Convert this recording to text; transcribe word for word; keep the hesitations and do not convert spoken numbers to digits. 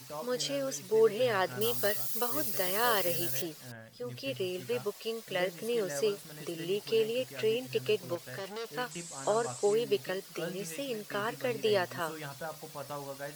मुझे उस बूढ़े आदमी पर बहुत दया आ रही थी क्योंकि रेलवे बुकिंग क्लर्क ने उसे दिल्ली के लिए ट्रेन टिकट बुक करने का और कोई विकल्प देने से इनकार कर दिया था।